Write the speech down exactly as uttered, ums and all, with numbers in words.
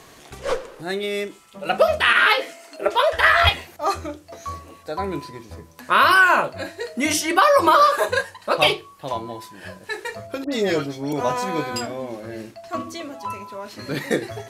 사장님. 나 뻥따이! 나 뻥따이! 어. 짜장면 두 개 주세요. 아! 니 씨발로 마! 오케이! 밥 안 먹었습니다. 현지인이어가지고 맛집이거든요. 네. 현지인 맛집 되게 좋아하시네. 네.